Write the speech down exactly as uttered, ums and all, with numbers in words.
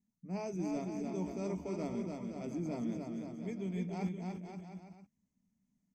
نه عزیزم، این دختر خودمه، عزیزمه. میدونید